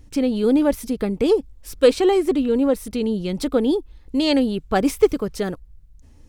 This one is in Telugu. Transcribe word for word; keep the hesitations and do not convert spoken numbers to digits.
ఇచ్చిన యూనివర్సిటీ కంటే స్పెషలైజ్డ్ యూనివర్సిటీని ఎంచుకొని నేను ఈ పరిస్థితికొచ్చాను.